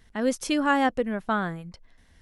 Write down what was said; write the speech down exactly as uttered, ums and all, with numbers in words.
I was too high up and refined.